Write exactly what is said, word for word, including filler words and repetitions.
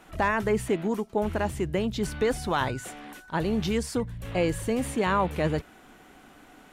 e seguro contra acidentes pessoais. Além disso, é essencial que as